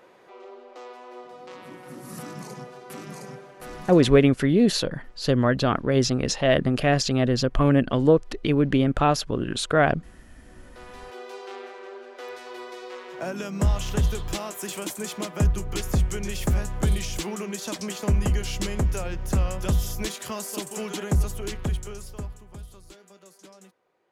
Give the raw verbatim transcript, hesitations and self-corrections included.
"I was waiting for you, sir," said Mordaunt, raising his head and casting at his opponent a look it would be impossible to describe. L M A, schlechte Parts, ich weiß nicht mal, wer du bist. Ich bin nicht fett, bin ich schwul und ich hab mich noch nie geschminkt, Alter. Das ist nicht krass, obwohl du denkst, dass du eklig bist.